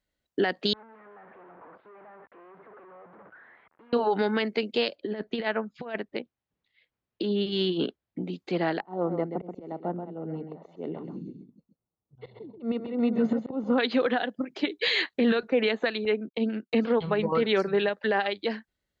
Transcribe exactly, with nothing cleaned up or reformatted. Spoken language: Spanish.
la tiraron, y hubo un momento en que la tiraron fuerte y literal a donde aparecía la pantaloneta, cielo. Mi primito se puso a llorar porque él no quería salir en, en, en ropa en interior de la playa.